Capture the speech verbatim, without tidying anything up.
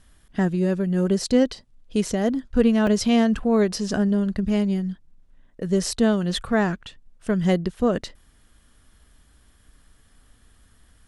"Have you ever noticed it?" he said, putting out his hand towards his unknown companion. "This stone is cracked from head to foot."